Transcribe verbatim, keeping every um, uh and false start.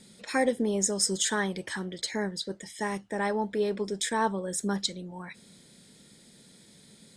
Part of me is also trying to come to terms with the fact that I won't be able to travel as much anymore.